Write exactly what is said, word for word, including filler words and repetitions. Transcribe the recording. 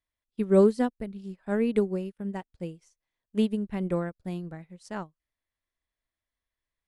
He rose up and he hurried away from that place, leaving Pandora playing by herself.